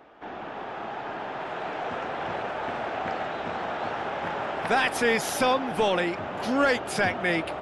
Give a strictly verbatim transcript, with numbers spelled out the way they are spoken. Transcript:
That is some volley, great technique.